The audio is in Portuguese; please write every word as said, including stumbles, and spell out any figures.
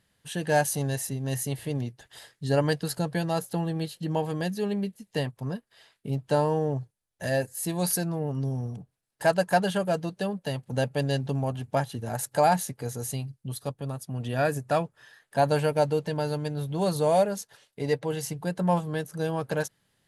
chegar assim nesse, nesse infinito. Geralmente os campeonatos têm um limite de movimentos e um limite de tempo, né? Então, é, se você não, não... Cada, cada jogador tem um tempo, dependendo do modo de partida. As clássicas, assim, dos campeonatos mundiais e tal, cada jogador tem mais ou menos duas horas e depois de cinquenta movimentos ganha um acréscimo.